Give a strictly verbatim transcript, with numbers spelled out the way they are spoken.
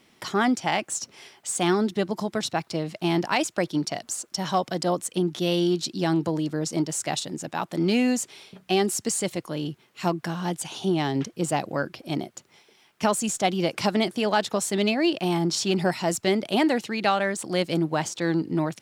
context, sound biblical perspective, and ice-breaking tips to help adults engage young believers in discussions about the news and specifically how God's hand is at work in it. Kelsey studied at Covenant Theological Seminary, and she and her husband and their three daughters live in western North